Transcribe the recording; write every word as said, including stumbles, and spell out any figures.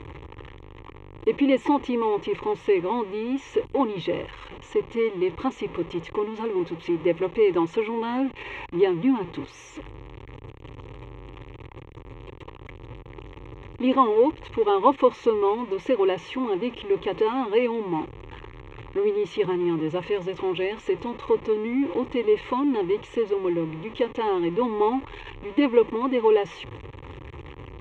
Et puis les sentiments anti-français grandissent au Niger. C'était les principaux titres que nous allons tout de suite développer dans ce journal. Bienvenue à tous. L'Iran opte pour un renforcement de ses relations avec le Qatar et Oman. Le ministre iranien des Affaires étrangères s'est entretenu au téléphone avec ses homologues du Qatar et d'Oman du développement des relations.